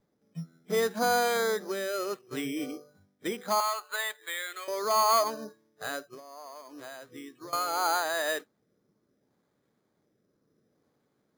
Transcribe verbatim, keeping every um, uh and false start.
His herd will flee, because they fear no wrong, as long as he's right.